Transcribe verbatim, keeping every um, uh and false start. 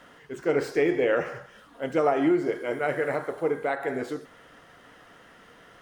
It's going to stay there until I use it. I'm not going to have to put it back in this.